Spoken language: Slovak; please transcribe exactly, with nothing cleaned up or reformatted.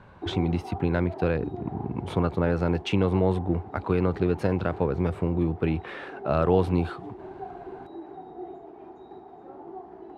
Ďalšími disciplínami, ktoré sú na to naviazané, činnosť mozgu, ako jednotlivé centra, povedzme, fungujú pri rôznych